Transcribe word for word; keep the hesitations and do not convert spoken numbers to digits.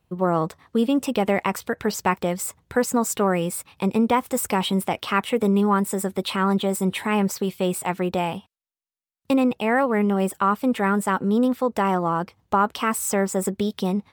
world, weaving together expert perspectives, personal stories, and in-depth discussions that capture the nuances of the challenges and triumphs we face every day. In an era where noise often drowns out meaningful dialogue, Bobcast serves as a beacon,